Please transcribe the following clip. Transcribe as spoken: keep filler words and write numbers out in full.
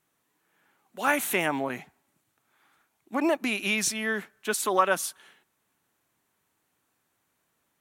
Why family? Wouldn't it be easier just to let us